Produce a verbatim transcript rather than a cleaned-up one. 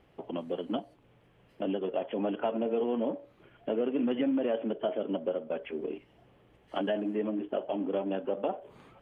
ነበርና መለቀቃቸው መልካም ነገር ሆኖ ነገር ግን መጀመሪያስ መታሰር ነበረባቸው ወይ? አንዳንድ ጊዜ መንግስት አቋም ግራ የሚያጋባ